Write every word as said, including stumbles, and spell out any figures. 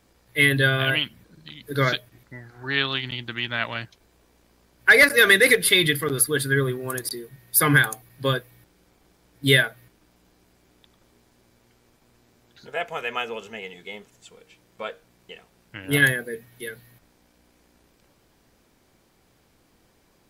And uh, I mean, go ahead. Really need to be that way. I guess. I mean, they could change it for the Switch if they really wanted to somehow. But yeah. At that point, they might as well just make a new game for the Switch. But you know. Yeah. Yeah. Yeah. They, yeah.